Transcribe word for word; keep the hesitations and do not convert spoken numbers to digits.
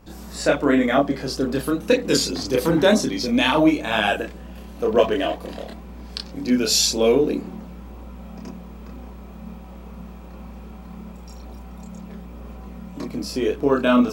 separating out because they're different thicknesses, different densities. And now we add the rubbing alcohol. We do this slowly. You can see it pour down the